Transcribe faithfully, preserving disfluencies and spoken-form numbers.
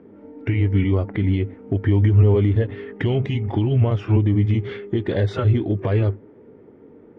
तो ये वीडियो आपके लिए उपयोगी होने वाली है, क्योंकि गुरु माँ सूर्य देवी जी एक ऐसा ही उपाय